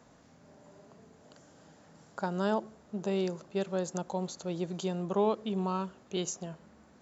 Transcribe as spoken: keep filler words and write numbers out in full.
канал дейл первое знакомство евген бро и ма песня